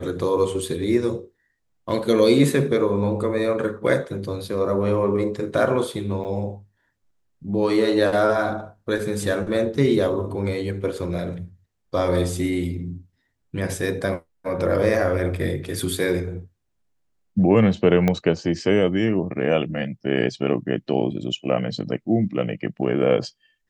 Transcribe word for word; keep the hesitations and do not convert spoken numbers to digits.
sobre todo lo sucedido. Aunque lo hice, pero nunca me dieron respuesta, entonces ahora voy a volver a intentarlo, si no voy allá presencialmente y hablo con ellos personal para ver si me aceptan otra vez, a ver qué, qué sucede. Bueno, esperemos que así sea, Diego. Realmente espero que todos esos planes se te cumplan y que puedas